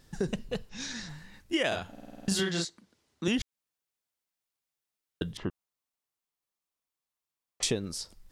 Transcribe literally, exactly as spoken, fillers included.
Yeah, these are just these